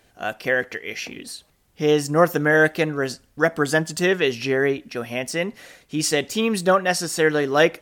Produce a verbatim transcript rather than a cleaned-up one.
uh, character issues. His North American res- representative is Jerry Johansson. He said teams don't necessarily like